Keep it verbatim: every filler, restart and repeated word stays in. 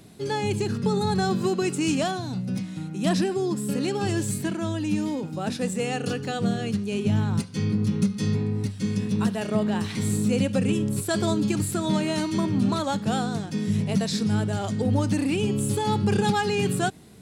На этих планах бытия я живу, сливаюсь с ролью, ваше зеркало не я. А дорога серебрится тонким слоем молока. Это ж надо умудриться провалиться